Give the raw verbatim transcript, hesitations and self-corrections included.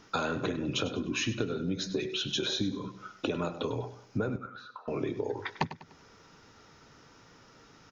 Ha anche annunciato l'uscita del mixtape successivo, chiamato Members Only Vol.